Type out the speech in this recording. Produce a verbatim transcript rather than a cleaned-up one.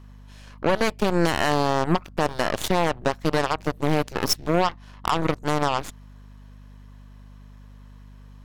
ولكن مقتل شاب خلال عطلة نهاية الأسبوع عمره اثنين وعشرين